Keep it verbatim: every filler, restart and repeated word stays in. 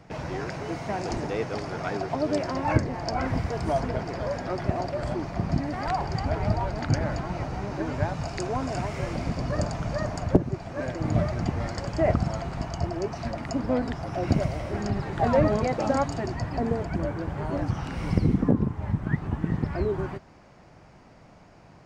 Here, today those are Irish. Oh, they are? Just okay, I'll pursue. The one that I got. Six. And then he gets up and, and then...